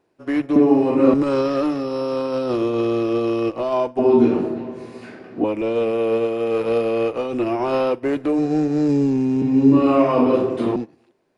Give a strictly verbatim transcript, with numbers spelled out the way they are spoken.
بدون ما أعبد ولا أنا عابد ما عبدتم